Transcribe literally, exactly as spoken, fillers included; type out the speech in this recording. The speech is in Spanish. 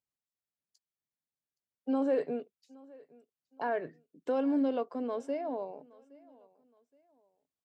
No sé, mm, a ver, ¿todo el mundo lo conoce o...?